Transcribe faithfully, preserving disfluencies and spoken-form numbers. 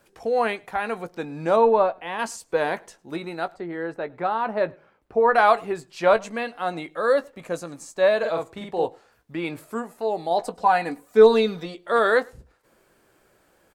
point, kind of with the Noah aspect leading up to here, is that God had poured out his judgment on the earth because of instead of people being fruitful, multiplying, and filling the earth,